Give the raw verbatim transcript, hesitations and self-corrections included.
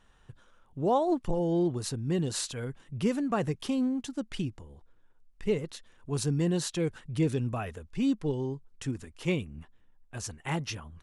Walpole was a minister given by the king to the people. Pitt was a minister given by the people to the king as an adjunct.